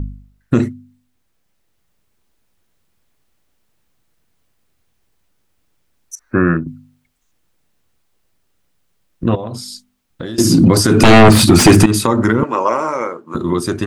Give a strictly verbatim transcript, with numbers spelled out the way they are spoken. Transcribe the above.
Hum. Nossa. Aí, se você tem, você tem só grama lá? Você tem